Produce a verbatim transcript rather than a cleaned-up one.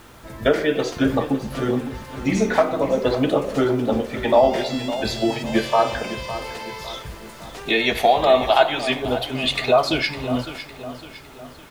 Wenn wir das Bild nach unten filmen, diese Kante noch etwas mit abfilmen, damit wir genau wissen, bis wohin wir fahren können. Ja, hier vorne am Radio sehen wir natürlich klassischen